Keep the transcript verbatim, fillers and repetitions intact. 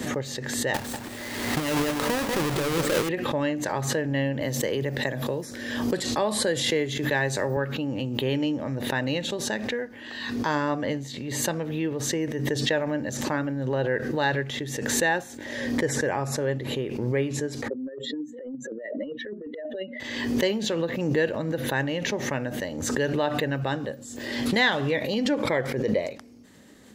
for success. Now, your card for the day is the Eight of Coins, also known as the Eight of Pentacles, which also shows you guys are working and gaining on the financial sector. Um, and you, some of you will see that this gentleman is climbing the ladder, ladder to success. This could also indicate raises, promotions, things of that nature. But definitely, things are looking good on the financial front of things. Good luck and abundance. Now, your angel card for the day